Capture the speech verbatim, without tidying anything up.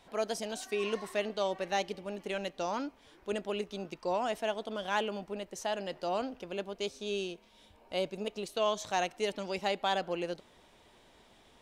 Πρόταση ενός φίλου που φέρνει το παιδάκι του που είναι τριών ετών, που είναι πολύ κινητικό. Έφερα εγώ το μεγάλο μου που είναι τεσσάρων ετών και βλέπω ότι έχει, επειδή είναι κλειστός χαρακτήρας, τον βοηθάει πάρα πολύ.